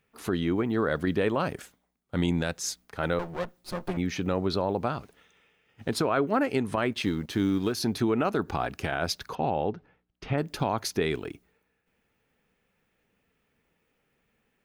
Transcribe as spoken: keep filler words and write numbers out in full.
for you in your everyday life. I mean, that's kind of what Something You Should Know is all about. And so I want to invite you to listen to another podcast called TED Talks Daily.